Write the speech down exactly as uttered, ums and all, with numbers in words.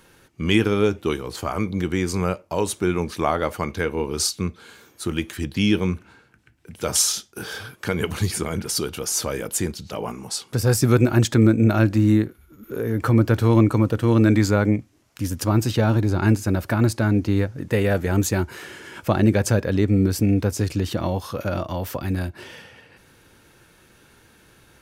mehrere durchaus vorhanden gewesene Ausbildungslager von Terroristen zu liquidieren. Das kann ja wohl nicht sein, dass so etwas zwei Jahrzehnte dauern muss. Das heißt, Sie würden einstimmen in all die äh, Kommentatoren und Kommentatorinnen, die sagen, diese zwanzig Jahre, dieser Einsatz in Afghanistan, die, der ja, wir haben es ja vor einiger Zeit erleben müssen, tatsächlich auch äh, auf eine